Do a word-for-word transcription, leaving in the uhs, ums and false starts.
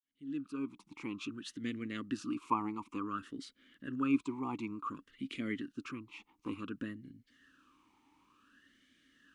He limped over to the trench in which the men were now busily firing off their rifles, and waved a riding crop he carried at the trench they had abandoned.